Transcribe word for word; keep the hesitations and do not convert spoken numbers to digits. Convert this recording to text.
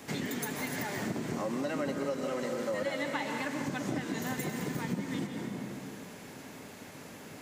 ഒന്നര മണിക്കൂർ ഒന്നര മണിക്കൂർ